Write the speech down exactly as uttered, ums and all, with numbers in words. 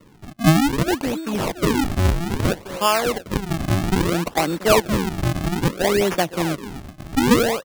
hard, unpleasant areas that can